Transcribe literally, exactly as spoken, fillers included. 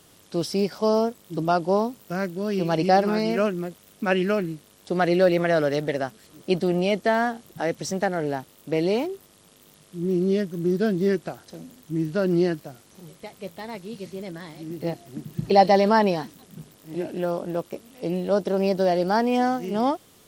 tus hijos, don Paco, Paco y, tu Mari Carmen, Marilol, Mariloli. Tu Mariloli y María Dolores, es verdad. Y tu nieta, a ver, preséntanosla. Belén. Mi nieta, mis dos nietas, sí. mis dos nietas. Que están aquí, que tiene más, ¿eh? Y la de Alemania, lo, lo, lo que, el otro nieto de Alemania, sí. ¿no?